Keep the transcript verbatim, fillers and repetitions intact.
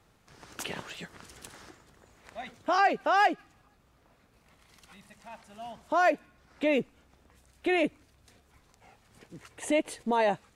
Get out of here. Hi! Hi! Hi! Leave the cats alone. Hi! Get in! Get in! Sit, Maya.